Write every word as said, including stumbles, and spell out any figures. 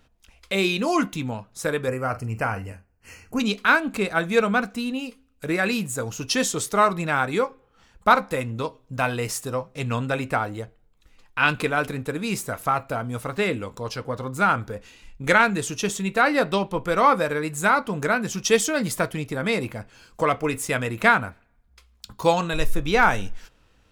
e in ultimo sarebbe arrivato in Italia. Quindi anche Alviero Martini realizza un successo straordinario partendo dall'estero e non dall'Italia. Anche l'altra intervista fatta a mio fratello, Coach a Quattro Zampe, grande successo in Italia dopo però aver realizzato un grande successo negli Stati Uniti d'America, con la polizia americana, con l'F B I,